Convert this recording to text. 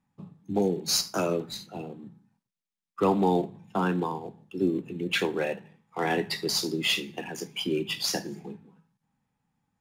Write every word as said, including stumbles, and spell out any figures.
moles of um, bromothymol blue and neutral red are added to a solution that has a pH of seven point one.